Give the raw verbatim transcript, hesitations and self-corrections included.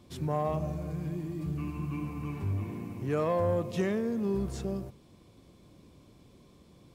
Smile, your gentle touch